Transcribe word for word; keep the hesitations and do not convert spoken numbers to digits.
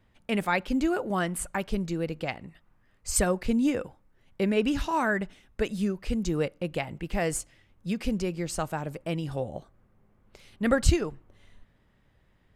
And if I can do it once, I can do it again. So can you. It may be hard, but you can do it again because you can dig yourself out of any hole. Number two,